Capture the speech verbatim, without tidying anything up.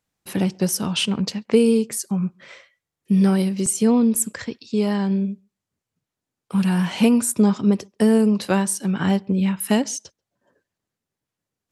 Vielleicht bist du auch schon unterwegs, um neue Visionen zu kreieren oder hängst noch mit irgendwas im alten Jahr fest?